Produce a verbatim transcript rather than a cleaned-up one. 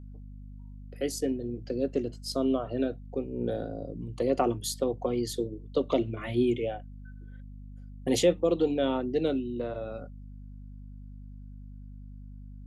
بحيث إن المنتجات اللي تتصنّع هنا تكون آه، منتجات على مستوى كويس وطبقًا للمعايير يعني. أنا شايف برضه إن عندنا ال